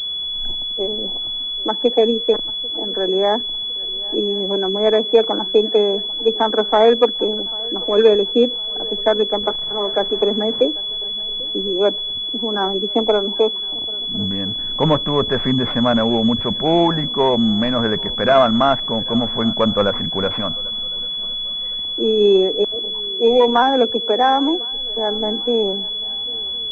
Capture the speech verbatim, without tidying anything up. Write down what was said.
eh, más que felices en realidad. Y bueno, muy agradecida con la gente de San Rafael porque nos vuelve a elegir, a pesar de que han pasado casi tres meses. Y bueno, es una bendición para nosotros. Bien. ¿Cómo estuvo este fin de semana? ¿Hubo mucho público, menos de lo que esperaban, más? ¿Cómo, cómo fue en cuanto a la circulación? Y eh, hubo más de lo que esperábamos, realmente